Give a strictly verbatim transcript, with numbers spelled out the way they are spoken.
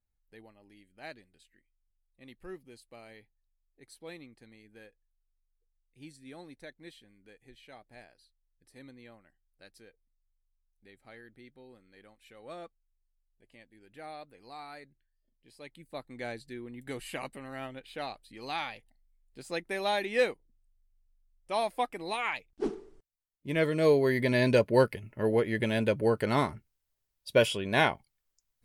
they want to leave that industry. And he proved this by explaining to me that he's the only technician that his shop has. It's him and the owner. That's it. They've hired people and they don't show up. They can't do the job. They lied. Just like you fucking guys do when you go shopping around at shops. You lie. Just like they lie to you. It's all a fucking lie. You never know where you're going to end up working or what you're going to end up working on. Especially now.